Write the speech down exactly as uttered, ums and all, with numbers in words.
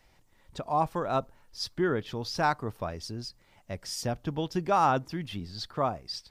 to offer up spiritual sacrifices acceptable to God through Jesus Christ.